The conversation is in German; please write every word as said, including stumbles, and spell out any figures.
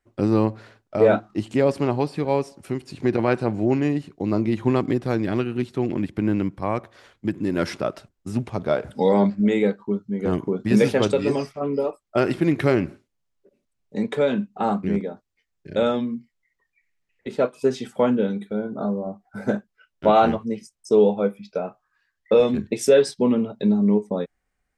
Also ähm, Ja, ich gehe aus meiner Haustür raus, fünfzig Meter weiter wohne ich und dann gehe ich hundert Meter in die andere Richtung und ich bin in einem Park mitten in der Stadt. Super geil. oh, mega cool, mega Ja. cool. Wie In ist es welcher bei Stadt, wenn dir? man fragen darf? Äh, ich bin in Köln. In Köln. Ah, Ja, mega. ja, Ähm, ich habe tatsächlich Freunde in Köln, aber war okay, noch nicht so häufig da. Ähm, okay. Ich selbst wohne in, in Hannover.